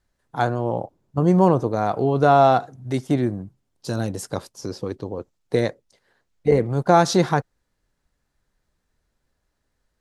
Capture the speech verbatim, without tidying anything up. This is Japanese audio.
あの、飲み物とかオーダーできるんじゃないですか、普通そういうとこって。で、昔は